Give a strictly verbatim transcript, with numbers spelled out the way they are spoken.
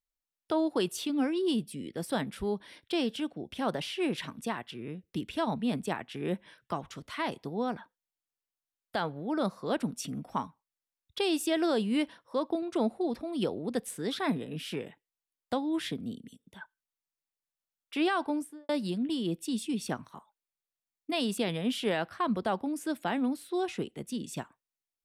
都会轻而易举地算出这只股票的市场价值比票面价值高出太多了。但无论何种情况，这些乐于和公众互通有无的慈善人士都是匿名的。只要公司盈利继续向好，内线人士看不到公司繁荣缩水的迹象，